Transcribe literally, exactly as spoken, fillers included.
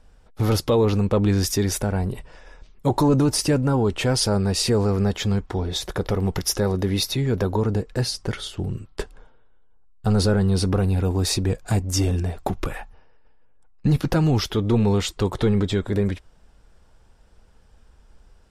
в расположенном поблизости ресторане. Около двадцати одного часа она села в ночной поезд, которому предстояло довезти ее до города Эстерсунд. Она заранее забронировала себе отдельное купе. Не потому, что думала, что кто-нибудь ее когда-нибудь